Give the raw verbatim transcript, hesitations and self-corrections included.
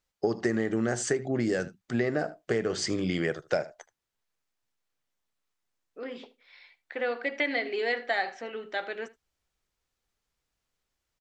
o tener una seguridad plena pero sin libertad. Uy, creo que tener libertad absoluta, pero